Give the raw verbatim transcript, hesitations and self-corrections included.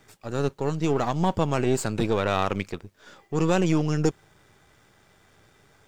அதாவது குழந்தையோட அம்மா அப்பா மேலேயே சந்தேகம் வர ஆரம்பிக்குது. ஒருவேளை இவங்க ரெண்டு